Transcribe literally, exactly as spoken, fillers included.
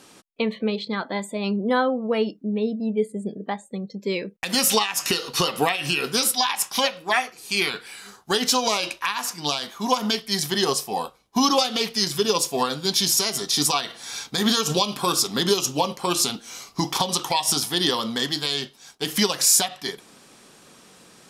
information out there saying, no, wait, maybe this isn't the best thing to do. And this last clip right here, this last clip right here, Rachel like asking like, who do I make these videos for? Who do I make these videos for? And then she says it, she's like, maybe there's one person, maybe there's one person who comes across this video and maybe they, they feel accepted.